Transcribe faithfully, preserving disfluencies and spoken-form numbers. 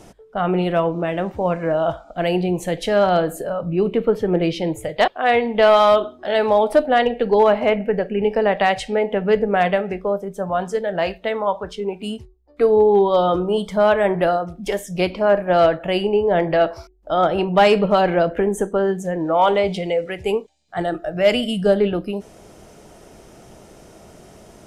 Kamini Rao madam for uh, arranging such a uh, beautiful simulation setup, and, uh, and I'm also planning to go ahead with the clinical attachment with madam, because it's a once in a lifetime opportunity to uh, meet her and uh, just get her uh, training and uh, uh, imbibe her uh, principles and knowledge and everything, and I'm very eagerly looking